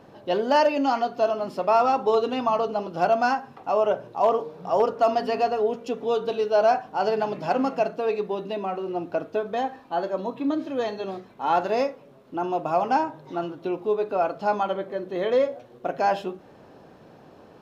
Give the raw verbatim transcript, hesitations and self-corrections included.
ಎಲ್ಲರಿಗೂ ಅನ್ನೋತಾರೆ ನನ್ನ ಸ್ವಭಾವ ಬೋಧನೆ ಮಾಡೋದು ನಮ್ಮ ಧರ್ಮ. ಅವರು ಅವರು ಅವ್ರು ತಮ್ಮ ಜಗದಾಗ ಉಚ್ಚ ಕೋಶದಲ್ಲಿದ್ದಾರೆ, ಆದರೆ ನಮ್ಮ ಧರ್ಮ ಕರ್ತವ್ಯಕ್ಕೆ ಬೋಧನೆ ಮಾಡೋದು ನಮ್ಮ ಕರ್ತವ್ಯ. ಅದಕ್ಕೆ ಮುಖ್ಯಮಂತ್ರಿ ಎಂದನು, ಆದರೆ ನಮ್ಮ ಭಾವನಾ ನಂದು ತಿಳ್ಕೋಬೇಕು, ಅರ್ಥ ಮಾಡಬೇಕಂತ ಹೇಳಿ ಪ್ರಕಾಶ್